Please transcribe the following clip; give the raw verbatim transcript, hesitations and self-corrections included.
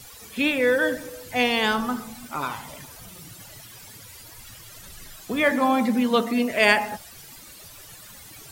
Here am I. We are going to be looking at